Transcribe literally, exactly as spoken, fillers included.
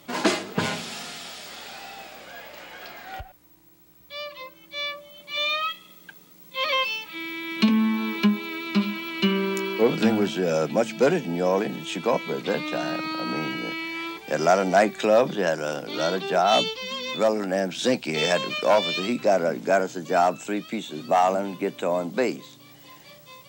Everything was uh, much better in New Orleans and Chicago at that time. I mean, uh, they had a lot of nightclubs, they had a lot of jobs. A brother named Zinke had an officer. He got, a, got us a job, three pieces, violin, guitar, and bass.